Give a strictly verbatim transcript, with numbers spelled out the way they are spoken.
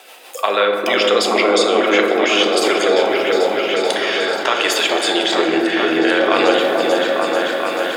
Ale już teraz możemy sobie się położyć na stwierdzenie. Tak, jesteśmy cyniczni.